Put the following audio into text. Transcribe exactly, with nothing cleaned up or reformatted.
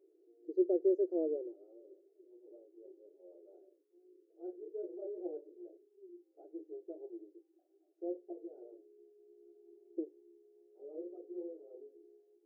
কিছু পাখি আছে খাওয়া যায় না, পাখি তো একবারই খাওয়া ঠিক না, পাখি চিন্তা কমে গেছে, সব পাখি হারাম, হালাল পাখি